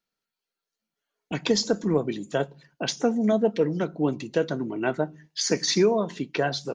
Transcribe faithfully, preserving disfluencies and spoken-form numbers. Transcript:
Aquesta probabilitat està donada per una quantitat anomenada secció eficaç de